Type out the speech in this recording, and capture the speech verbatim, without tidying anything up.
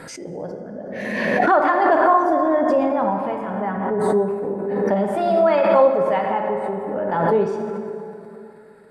吃播什么的。还有他那个钩子，就是今天让我非常非常不舒服，可能是因为钩子实在太不舒服了，导致于